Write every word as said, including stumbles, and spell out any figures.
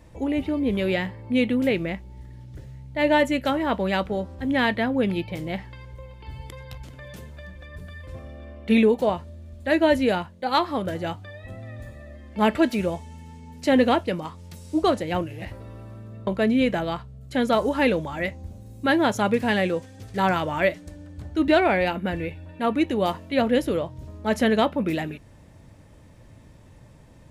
ဦးလေးဖြိုးမြင့်မြုပ်ရန်မြေတူးလိမ့်မယ်တိုင်ဂါကြီးကောင်းရပုံရောက်ဖို့အမြတမ်းဝင်မြည်ထင်တယ်ဒီလိုကွာတိုင်ဂါကြီးဟာတအားဟောင်းတယ်ကြောင့်ငါထွက်ကြည့်တော့ခြံတကားပြင်ပါဥကောက်ကြရောက်နေတယ်။ကန်ကြီးရိတ်သားကခြံဆောင်ဥဟိုက်လုံပါတယ်။မိုင်းကစားပေးခိုင်းလိုက်လို့လာတာပါတဲ့။သူပြောတာတွေကအမှန်တွေနောက်ပြီးသူကတယောက်တည်းဆိုတော့ငါခြံတကားဖွင့်ပေးလိုက်ပြီ